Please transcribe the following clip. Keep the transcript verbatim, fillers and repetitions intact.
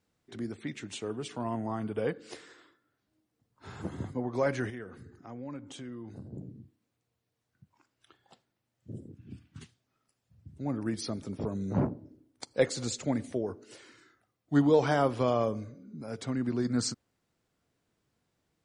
to be the featured service for online today. But we're glad you're here. I wanted to I wanted to read something from Exodus twenty-four. We will have uh, uh, Tony will be leading us